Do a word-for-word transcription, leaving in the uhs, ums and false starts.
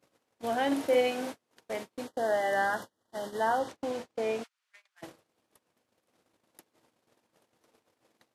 Mohan Singh, Quentin Pereira, and Lau Pu Seng.